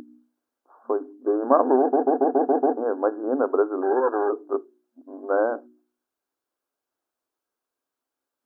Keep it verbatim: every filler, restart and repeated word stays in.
Foi bem maluco. Imagina, brasileiro, né?